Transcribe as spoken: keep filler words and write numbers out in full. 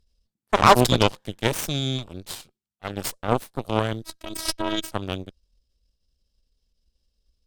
haben die noch gegessen und alles aufgeräumt, ganz stolz, haben dann